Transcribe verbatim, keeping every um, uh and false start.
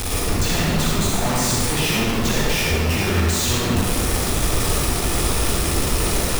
Tent requires sufficient protection during surrender.